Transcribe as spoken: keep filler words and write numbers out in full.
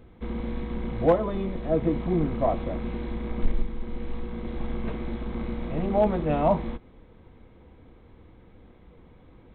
Boiling as a cooling process. Any moment now,